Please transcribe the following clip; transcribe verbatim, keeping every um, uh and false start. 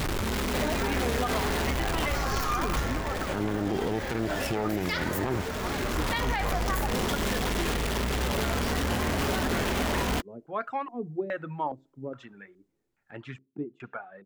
아니면 뭐 에lectronic 지원을 하면 Like, why can't I wear the mask grudgingly and just bitch about it?